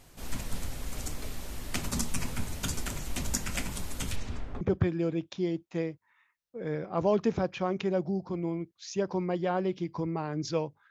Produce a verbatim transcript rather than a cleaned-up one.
Per le orecchiette, eh, a volte faccio anche ragù con un, sia con maiale che con manzo,